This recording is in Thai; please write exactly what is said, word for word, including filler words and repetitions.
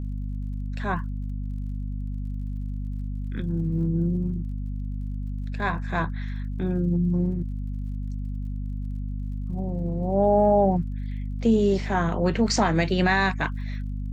ค่ะ อืม ค่ะ ๆ อืม โอ้โฮ ดีค่ะ อุ๊ย ถูกสอนมาดีมากอะ